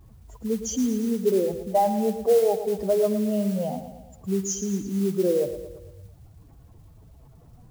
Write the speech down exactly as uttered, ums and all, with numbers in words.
Включи игры, да мне похуй твое мнение. Включи игры.